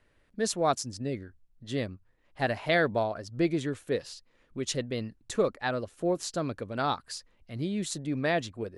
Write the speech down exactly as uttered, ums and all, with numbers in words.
Miss Watson's nigger, Jim, had a hairball as big as your fist, which had been took out of the fourth stomach of an ox, and he used to do magic with it.